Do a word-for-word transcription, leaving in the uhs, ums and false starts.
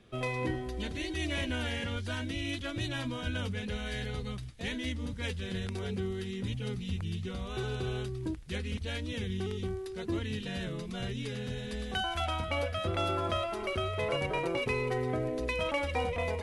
Nyapini neno ero sami to mina molo bendo erogo emi buketere mwanduri vito gigi joa jadi tanyeri kakori leo maie